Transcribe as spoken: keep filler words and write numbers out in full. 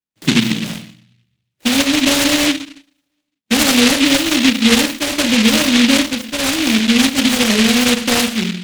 Hey everybody, this is the last part of the video. We hope it's fun and we have to do a lot of talking.